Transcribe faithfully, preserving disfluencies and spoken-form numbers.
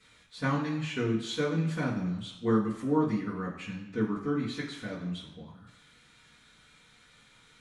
Soundings showed seven fathoms, where before the eruption there were thirty-six fathoms of water.